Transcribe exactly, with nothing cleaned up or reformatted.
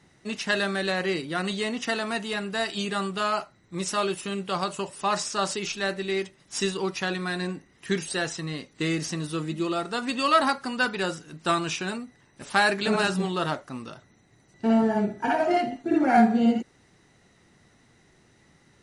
Yeni kələmələri, yəni yeni kələmə deyəndə İranda misal üçün daha çox farscası işlədilir. Siz o kəlmənin türkcəsini deyirsiniz o videolarda. Videolar haqqında biraz danışın. Fərqli məzmunlar haqqında. Əlbəttə bilmirəm.